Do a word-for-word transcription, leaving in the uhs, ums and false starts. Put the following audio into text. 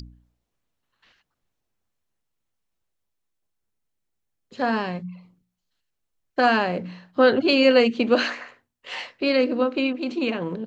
ใช่ใช่เพราะพี่ก็เลยคิดว่าพี่เลยคิดว่าพี่พี่เถียง